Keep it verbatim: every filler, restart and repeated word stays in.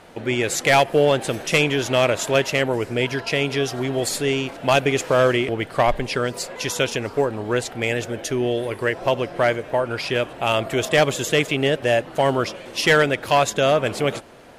It'll be a scalpel and some changes, not a sledgehammer with major changes. We will see. My biggest priority will be crop insurance. It's just such an important risk management tool, a great public-private partnership um, to establish a safety net that farmers share in the cost of. And so